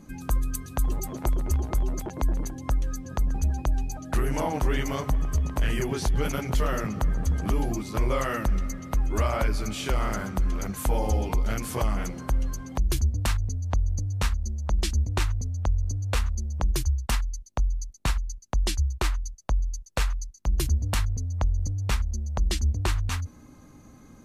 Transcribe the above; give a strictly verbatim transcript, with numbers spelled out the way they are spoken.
Dream on, dreamer, and you will spin and turn, lose and learn, rise and shine, and fall and find.